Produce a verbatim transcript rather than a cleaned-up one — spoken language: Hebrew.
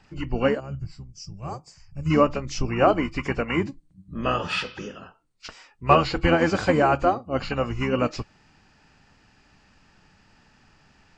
גיבורי על בשום צורה. אני יונתן צוריה ואיתי כתמיד מר שפירא. מר שפירא, איזה חיה אתה? רק שנבהיר לצופים.